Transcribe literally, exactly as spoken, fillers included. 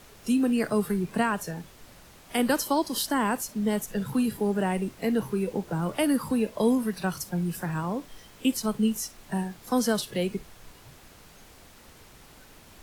die manier over je praten. En dat valt of staat met een goede voorbereiding en een goede opbouw en een goede overdracht van je verhaal. Iets wat niet uh, vanzelfsprekend